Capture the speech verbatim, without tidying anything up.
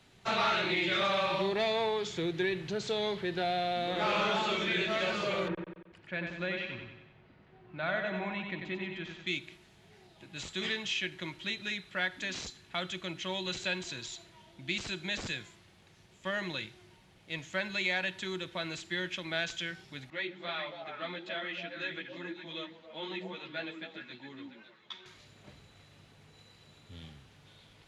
Translation. Narada Muni continued to speak that the students should completely practice how to control the senses, be submissive, firmly, in friendly attitude upon the spiritual master, with great vow that Brahmachari should live at Gurukula only for the benefit of the Guru.